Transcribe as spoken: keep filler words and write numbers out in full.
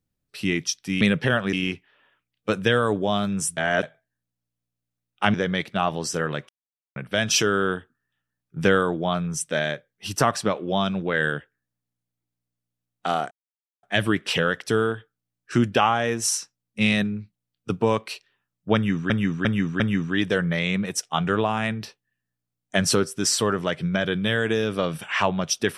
PhD. I mean, apparently, but there are ones that, I mean, they make novels that are like adventure. There are ones that he talks about one where uh, every character who dies in the book, when you when you when you when you read their name, it's underlined, and so it's this sort of like meta narrative of how much different